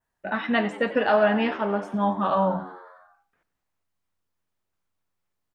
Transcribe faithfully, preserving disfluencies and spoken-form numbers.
فاحنا الستيب الاولانيه خلصناها اه.